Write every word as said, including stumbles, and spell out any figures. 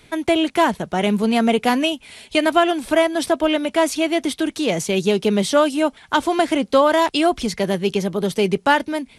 αν τελικά θα παρέμβουν οι Αμερικανοί για να βάλουν φρένο στα πολεμικά σχέδια της Τουρκίας σε Αιγαίο και Μεσόγειο, αφού μέχρι τώρα οι όποιες καταδίκες από το State Department